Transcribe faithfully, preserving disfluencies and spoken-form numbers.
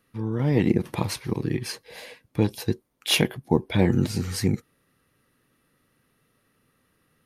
variety of possibilities, but the checkerboard pattern doesn't seem